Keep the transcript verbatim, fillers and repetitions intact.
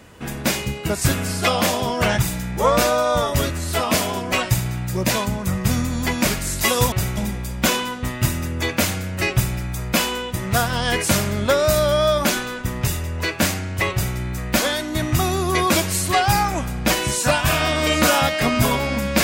'Cause it's alright, whoa, it's alright, we're gonna move it slow. Nights are low, when you move it slow, sounds like a moon.